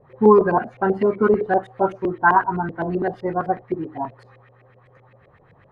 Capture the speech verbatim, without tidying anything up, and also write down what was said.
Fulgues van ser autoritzats pel sultà a mantenir les seves activitats.